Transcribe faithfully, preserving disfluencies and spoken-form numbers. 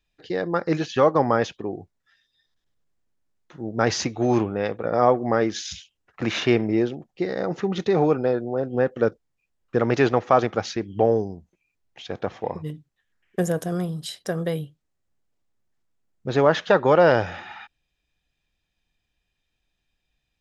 que é, eles jogam mais pro, pro mais seguro, né? Para algo mais clichê mesmo, que é um filme de terror, né? Não é, não é para, geralmente eles não fazem para ser bom, de certa forma. É, exatamente, também. Mas eu acho que agora